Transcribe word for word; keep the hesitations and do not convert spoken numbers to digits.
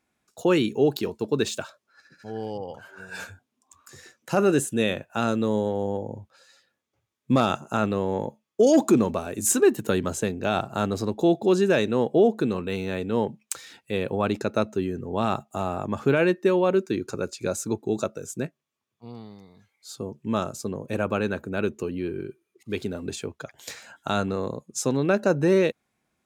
恋大きい男でした。おただですね、あのまああの多くの場合、全てとは言いませんが、あのその高校時代の多くの恋愛の、えー、終わり方というのは、あまあ振られて終わるという形がすごく多かったですね。うん、そうまあその選ばれなくなるというべきなんでしょうか。あのその中で